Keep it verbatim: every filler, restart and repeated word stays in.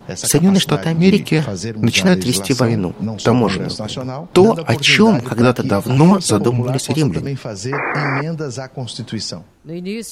Соединенные Штаты Америки начинают вести войну таможенную, то, о чем когда-то давно задумывались римляне.